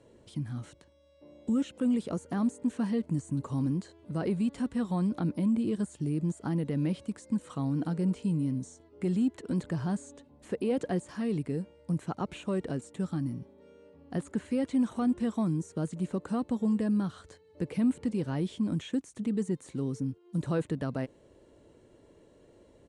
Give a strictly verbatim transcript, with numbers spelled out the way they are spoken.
Ursprünglich aus ärmsten Verhältnissen kommend, war Evita Perón am Ende ihres Lebens eine der mächtigsten Frauen Argentiniens, geliebt und gehasst, verehrt als Heilige und verabscheut als Tyrannin. Als Gefährtin Juan Peróns war sie die Verkörperung der Macht, bekämpfte die Reichen und schützte die Besitzlosen und häufte dabei